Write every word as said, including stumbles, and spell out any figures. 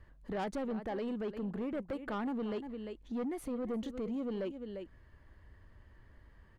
ராஜாவின் தலையில் வைக்கும் கிரீடத்தை காணவில்லை. என்ன செய்வதென்று தெரியவில்லை.